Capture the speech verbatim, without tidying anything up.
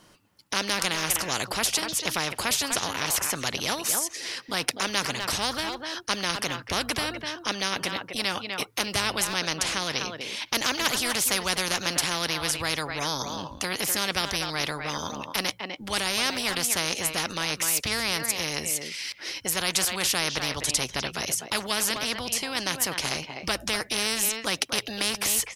I'm not going to ask a lot of questions. If I have questions, I'll ask somebody else. Like, I'm not going to call them. I'm not going to bug them. I'm not going to, you know, and that was my mentality. And I'm not here to say whether that mentality was right or wrong. There, it's not about being right or wrong. And, it, and what I am here to say is that my experience is, is that I just wish I had been able to take that advice. I wasn't able to, and that's okay. But there is, like, it makes